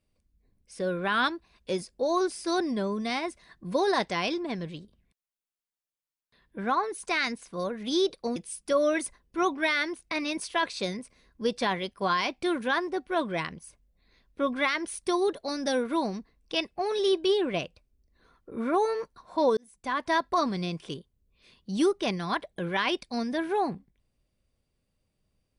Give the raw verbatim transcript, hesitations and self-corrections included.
So RAM is also known as volatile memory. ROM stands for read-only. It stores programs and instructions which are required to run the programs. Programs stored on the ROM can only be read. ROM holds data permanently. You cannot write on the ROM.